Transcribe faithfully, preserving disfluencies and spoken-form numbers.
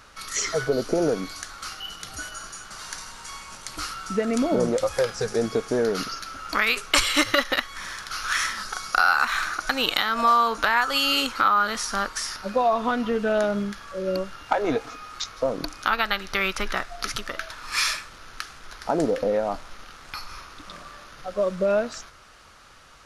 I'm gonna kill him. Is there any more? Only offensive interference. Right? uh, I need ammo badly. Oh, this sucks. I got a hundred. Um. Uh, I need it. Sorry. I got ninety-three. Take that. Just keep it. I need an A R. I got a burst.